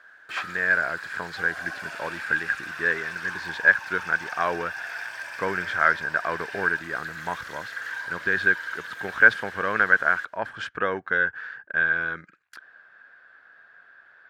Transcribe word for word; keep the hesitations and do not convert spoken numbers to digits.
revolutionaire uit de Franse revolutie met al die verlichte ideeën. En dan willen ze dus echt terug naar die oude koningshuizen en de oude orde die aan de macht was. En op, deze, op het congres van Verona werd eigenlijk afgesproken... Um,